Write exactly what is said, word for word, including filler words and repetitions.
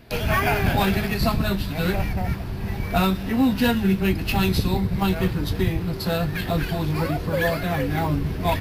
Well, you're going to get someone else to do it. Um, it will generally beat the chainsaw, the main difference being that uh, those boys are ready for a ride down now, and Mark